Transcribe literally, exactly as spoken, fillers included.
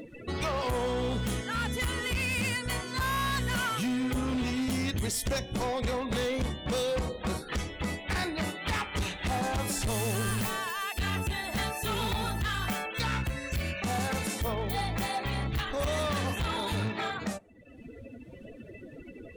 Not to leave me, no, no. You need respect for your neighbor, and you got to have soul. I got to have soul. I got to have soul. Yeah, yeah, yeah. Oh.